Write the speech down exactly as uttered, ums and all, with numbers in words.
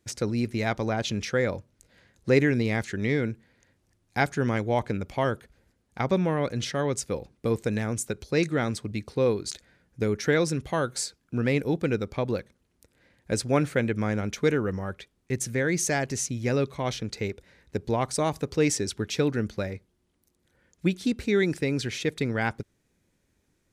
to leave the Appalachian Trail. Later in the afternoon, after my walk in the park, Albemarle and Charlottesville both announced that playgrounds would be closed, though trails and parks remain open to the public. As one friend of mine on Twitter remarked, it's very sad to see yellow caution tape that blocks off the places where children play. We keep hearing things are shifting rapidly.